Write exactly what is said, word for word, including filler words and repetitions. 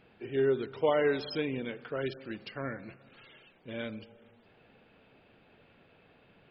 hear the choirs singing at Christ's return. And